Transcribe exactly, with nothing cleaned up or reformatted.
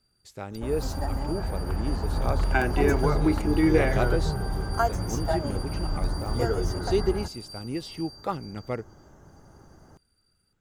And uh, what we can do there.